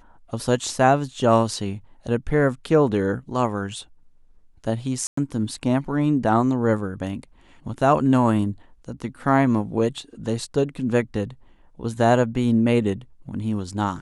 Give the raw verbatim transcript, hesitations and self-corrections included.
of such savage jealousy at a pair of killdeer lovers that he sent them scampering down the river bank without knowing that the crime of which they stood convicted was that of being mated when he was not.